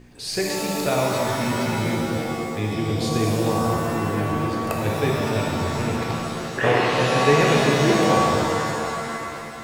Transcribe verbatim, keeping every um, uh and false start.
sixty thousand B T U means you can stay warm. My favorite time. Oh, and they have a good roof on.